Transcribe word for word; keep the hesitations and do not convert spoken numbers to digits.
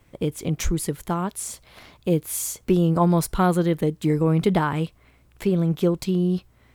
It's intrusive thoughts. It's being almost positive that you're going to die, feeling guilty,